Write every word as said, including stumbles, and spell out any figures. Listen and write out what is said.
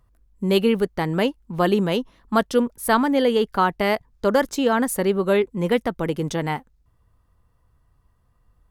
நெகிழ்வுத்தன்மை, வலிமை மற்றும் சமநிலையைக் காட்ட தொடர்ச்சியான சரிவுகள் நிகழ்த்தப்படுகின்றன.